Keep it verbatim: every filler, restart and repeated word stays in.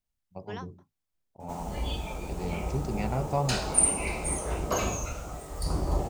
Mà còn được. Ồ, vậy thì trước tôi nghe nói có một